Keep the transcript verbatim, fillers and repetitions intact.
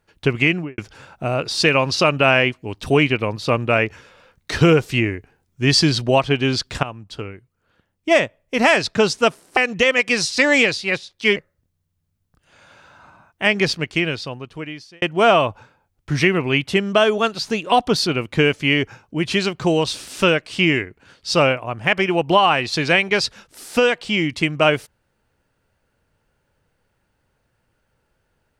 To begin with, uh, said on Sunday, or tweeted on Sunday, curfew. This is what it has come to. Yeah, it has, because the pandemic is serious, you stupid. Angus McInnes on the Twitties said, well, presumably Timbo wants the opposite of curfew, which is, of course, fuck you. So I'm happy to oblige, says Angus. Fuck you, Timbo.